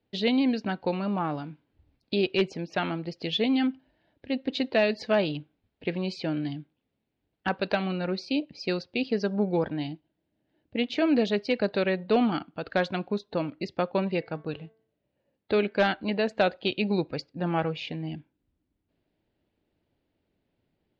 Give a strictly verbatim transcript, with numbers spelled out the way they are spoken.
достижениями знакомы мало, и этим самым достижениям предпочитают свои, привнесенные. А потому на Руси все успехи забугорные, причем даже те, которые дома под каждым кустом испокон века были, только недостатки и глупость доморощенные.